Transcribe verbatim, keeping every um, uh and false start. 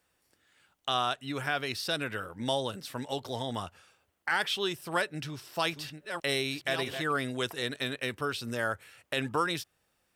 Uh, you have a Senator, Mullins from Oklahoma, actually threatened to fight a at a hearing with an, an, a person there, and Bernie's